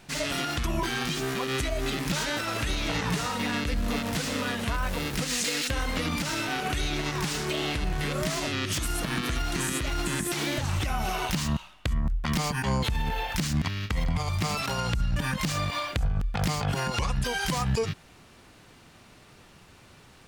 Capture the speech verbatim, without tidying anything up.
너가 듣고픈 말 하고픈 게 난내 말이야. Damn girl, you so freaking sexy. I'm a, I'm a, I'm a, I'm a,